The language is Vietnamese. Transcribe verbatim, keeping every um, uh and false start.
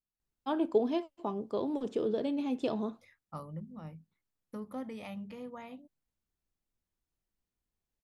Đó thì cũng hết khoảng cỡ một triệu rưỡi đến hai triệu hả? Ừ đúng rồi, tôi có đi ăn cái quán